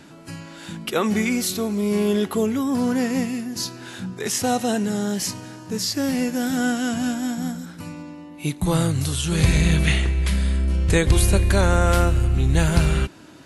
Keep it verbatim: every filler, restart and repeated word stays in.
que han visto mil colores de sábanas de seda. Y cuando llueve te gusta caminar